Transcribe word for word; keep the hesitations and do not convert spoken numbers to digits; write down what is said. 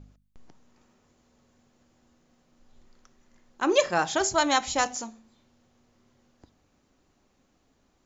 а мне хорошо с вами общаться.